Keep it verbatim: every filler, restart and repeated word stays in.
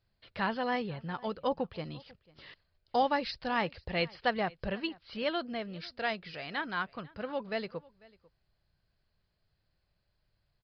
kazala je jedna od okupljenih. Ovaj štrajk predstavlja prvi cjelodnevni štrajk žena nakon prvog velikog